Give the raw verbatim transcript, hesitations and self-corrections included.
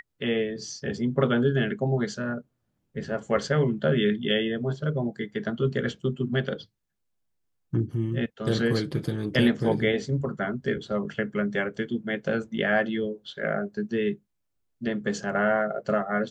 es, es importante tener como esa, esa fuerza de voluntad y, y ahí demuestra como que, que tanto quieres tú tus metas. Ujú. Tal cual, Entonces, totalmente el de acuerdo. enfoque es importante, o sea, replantearte tus metas diario, o sea, antes de, de empezar a, a trabajar